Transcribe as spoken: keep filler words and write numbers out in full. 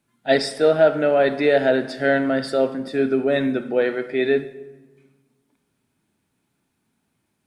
"I still have no idea how to turn myself into the wind," the boy repeated.